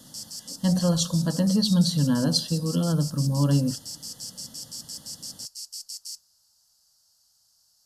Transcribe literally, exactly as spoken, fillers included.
Entre les competències mencionades figura la de promoure i difundir